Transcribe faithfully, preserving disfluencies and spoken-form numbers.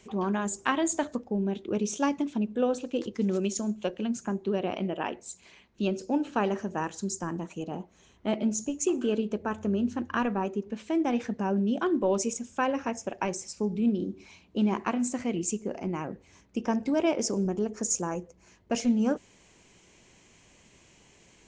Botswana is ernstig bekommerd oor die sluiting van die plaaslike ekonomiese ontwikkelingskantore in Reitz weens onveilige werksomstandighede. 'n Inspeksie deur die Departement van Arbeid het bevind dat die gebou nie aan basiese veiligheidsvereistes voldoen nie en 'n ernstige risiko inhou. Die kantore is onmiddellik gesluit. Personeel